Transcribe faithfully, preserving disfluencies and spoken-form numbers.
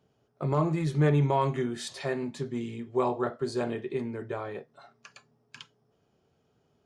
Among these, many mongoose tend to be well represented in their diet.